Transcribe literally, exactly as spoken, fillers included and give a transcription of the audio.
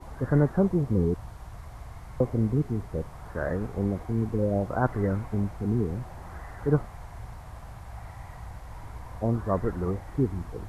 If an attempt is made, you can British try in the field of Apia in Samir, it and Robert Louis Stevenson.